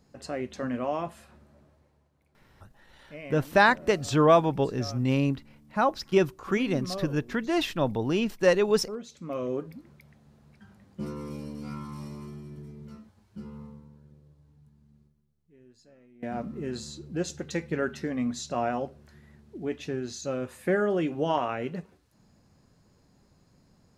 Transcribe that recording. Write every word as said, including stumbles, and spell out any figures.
That's how you turn it off. And the fact that Zerubbabel is named helps give credence to the traditional belief that it was first mode. Is a uh, is this particular tuning style, which is uh, fairly wide.